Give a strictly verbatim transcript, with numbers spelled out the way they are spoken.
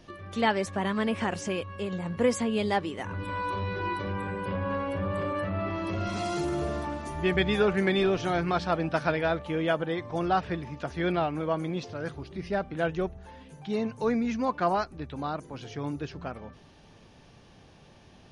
Claves para manejarse en la empresa y en la vida. Bienvenidos, bienvenidos una vez más a Ventaja Legal, que hoy abre con la felicitación a la nueva ministra de Justicia, Pilar Llop, quien hoy mismo acaba de tomar posesión de su cargo.